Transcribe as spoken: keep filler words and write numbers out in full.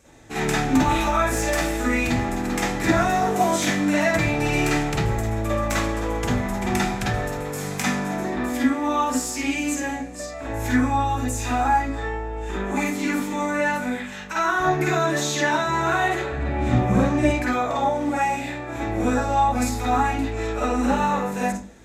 My heart's set free. Girl, won't you marry me? Through all the seasons, through all the time, with you forever, I'm gonna shine. We'll make our own way, we'll always find a love that's